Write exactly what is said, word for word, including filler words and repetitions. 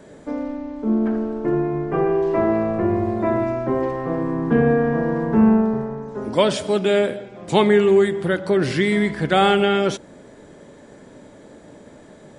Gospode, pomiluj preko živih rana